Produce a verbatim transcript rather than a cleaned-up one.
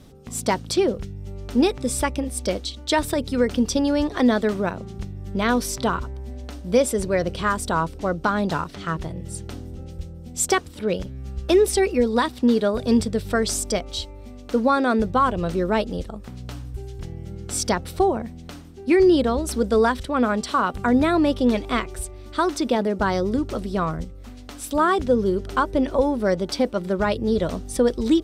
Step two. Knit the second stitch just like you were continuing another row. Now stop. This is where the cast off or bind off happens. Step three. Insert your left needle into the first stitch, the one on the bottom of your right needle. Step four. Your needles with the left one on top are now making an X held together by a loop of yarn. Slide the loop up and over the tip of the right needle so it leaps